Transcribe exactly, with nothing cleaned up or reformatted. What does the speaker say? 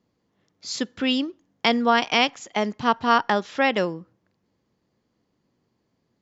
Supreme N Y X and Papa Alfredo